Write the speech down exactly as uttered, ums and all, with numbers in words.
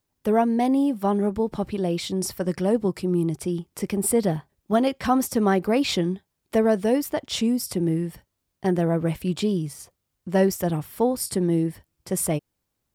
There are many vulnerable populations for the global community to consider. When it comes to migration, there are those that choose to move, and there are refugees, those that are forced to move to save.